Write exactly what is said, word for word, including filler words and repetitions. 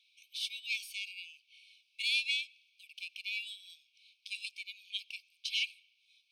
Yo voy a ser breve porque creo que hoy tenemos más que escuchar